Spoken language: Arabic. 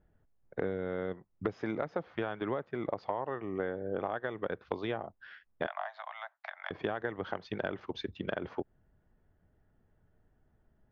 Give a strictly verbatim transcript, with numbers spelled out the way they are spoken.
آه، بس للأسف يعني دلوقتي الأسعار ال- العجل بقت فظيعة. يعني عايز أقول لك إن في عجل بخمسين ألف وبستين ألف.